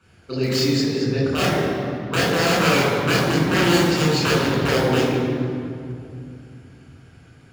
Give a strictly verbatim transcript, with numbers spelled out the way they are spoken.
League season is a bit crowded. Right now, the forty-eight teams scheduled to play.